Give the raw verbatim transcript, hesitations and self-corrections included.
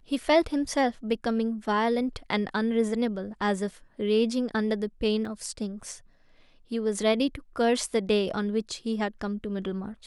He felt himself becoming violent and unreasonable, as if raging under the pain of stings. He was ready to curse the day on which he had come to Middlemarch.